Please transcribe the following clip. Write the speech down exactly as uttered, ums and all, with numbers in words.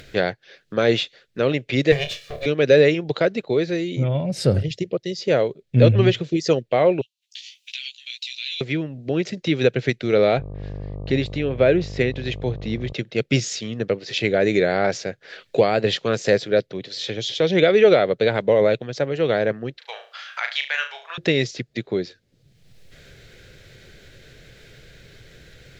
Já. Mas na Olimpíada a gente ganhou medalha aí em um bocado de coisa e a Nossa. gente tem potencial. Da última vez Uhum. que eu fui em São Paulo, eu vi um bom incentivo da prefeitura lá, que eles tinham vários centros esportivos, tipo, tinha piscina pra você chegar de graça, quadras com acesso gratuito. Você só só chegava e jogava, pegava a bola lá e começava a jogar, era muito bom. Aqui em Pernambuco não tem esse tipo de coisa.